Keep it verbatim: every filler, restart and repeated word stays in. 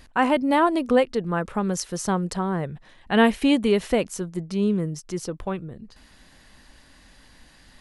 I had now neglected my promise for some time, and I feared the effects of the demon's disappointment.